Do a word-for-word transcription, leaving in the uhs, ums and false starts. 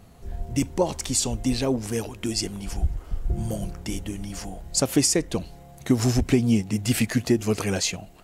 Des portes qui sont déjà ouvertes au deuxième niveau. Montez de niveau. Ça fait sept ans que vous vous plaignez des difficultés de votre relation.